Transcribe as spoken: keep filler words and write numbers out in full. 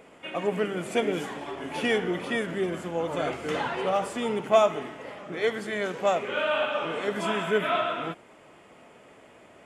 I go visit the centers, the kids, the kids be in this all the time. So I've seen the poverty. Every city has a poverty. Every city is different.